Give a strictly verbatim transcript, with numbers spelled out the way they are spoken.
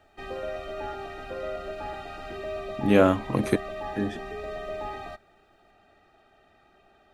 Ja, okay. Ich